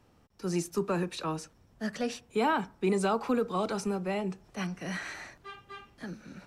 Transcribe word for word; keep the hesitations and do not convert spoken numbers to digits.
Du siehst super hübsch aus. Wirklich? Ja, wie eine saukoole Braut aus einer Band. Danke. Ähm,